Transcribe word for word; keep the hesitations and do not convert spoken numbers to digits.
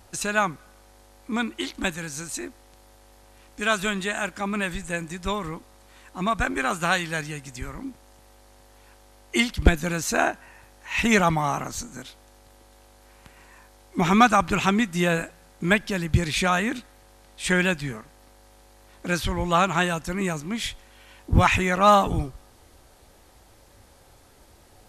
Selam'ın ilk medresesi. Biraz önce Erkam'ın evi dendi, doğru. Ama ben biraz daha ileriye gidiyorum. İlk medrese Hira mağarasıdır. Muhammed Abdülhamid diye Mekkeli bir şair şöyle diyor. Resulullah'ın hayatını yazmış. وَحِرَاءُ